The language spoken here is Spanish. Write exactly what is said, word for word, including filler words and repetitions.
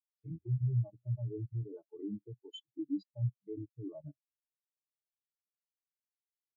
se encuentra enmarcada dentro de la corriente positivista venezolana.